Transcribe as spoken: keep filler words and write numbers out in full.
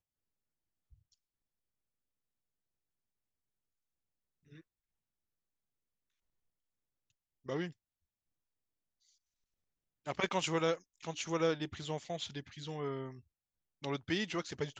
Mhm. Bah oui. Après, quand tu vois la... quand tu vois la- les prisons en France et les prisons euh, dans l'autre pays, tu vois que c'est pas du tout